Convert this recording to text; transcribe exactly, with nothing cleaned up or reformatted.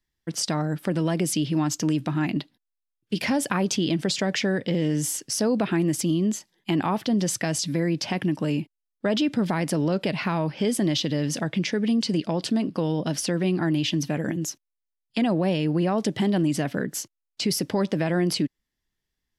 North Star for the legacy he wants to leave behind. Because I T infrastructure is so behind the scenes and often discussed very technically, Reggie provides a look at how his initiatives are contributing to the ultimate goal of serving our nation's veterans. In a way, we all depend on these efforts to support the veterans who